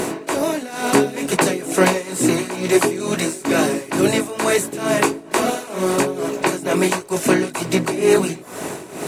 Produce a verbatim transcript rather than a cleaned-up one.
Don't lie. Make it tell your friends, say they feel this guy. Don't even waste time. Uh-uh. Cause now me you go follow the day we